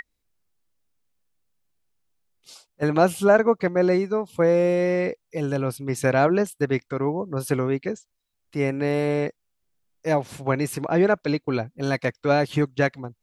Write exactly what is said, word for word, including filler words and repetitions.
El más largo que me he leído fue el de Los Miserables de Víctor Hugo, no sé si lo ubiques. Tiene, eh, uf, buenísimo. Hay una película en la que actúa Hugh Jackman.